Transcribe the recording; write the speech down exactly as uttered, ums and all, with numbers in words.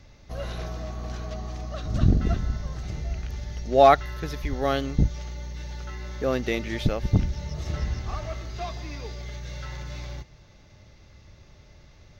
Walk, because if you run, you'll endanger yourself. I want to talk to you.